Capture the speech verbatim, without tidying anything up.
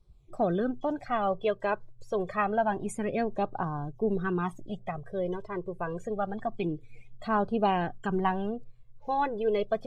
ขอเริ่มต้นข่าวเกี่ยวกับสงครามระหว่างอิสราเอลกับอ่ากลุ่มฮามาสอีกตามเคยเนาะท่านผู้ฟังซึ่งว่ามันก็เป็นข่าวที่ว่ากำลังฮ้อนอยู่ในปัจ